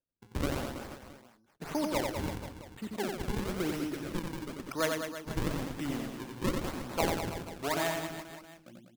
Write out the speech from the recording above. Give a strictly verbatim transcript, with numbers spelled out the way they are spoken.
Before doctrine, people believed in the great being, God, one hand,